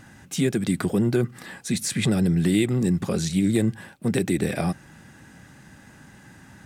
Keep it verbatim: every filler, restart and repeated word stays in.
diskutiert über die Gründe, sich zwischen einem Leben in Brasilien und der D D R